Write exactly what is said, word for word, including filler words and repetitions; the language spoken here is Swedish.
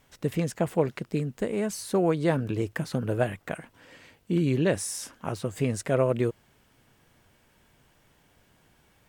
Det finska folket inte är så jämlika som det verkar. Yles, alltså finska radio